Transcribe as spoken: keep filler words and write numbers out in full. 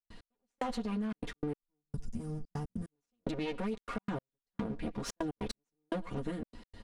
Saturday night when we were up at the old cabin, there seemed to be a great crowd of town people celebrating some local event.